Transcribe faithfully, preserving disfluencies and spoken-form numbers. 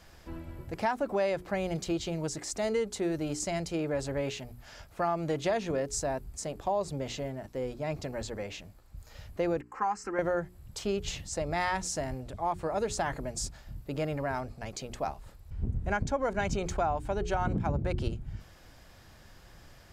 The Catholic way of praying and teaching was extended to the Santee Reservation from the Jesuits at Saint Paul's Mission at the Yankton Reservation. They would cross the river, teach, say Mass, and offer other sacraments beginning around nineteen twelve. In October of nineteen twelve, Father John Palabicki